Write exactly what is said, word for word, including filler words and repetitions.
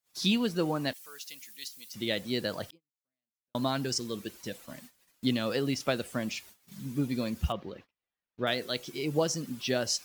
he was the one that first introduced me to the idea that like Belmondo's a little bit different, you know, at least by the French movie-going public, right? Like it wasn't just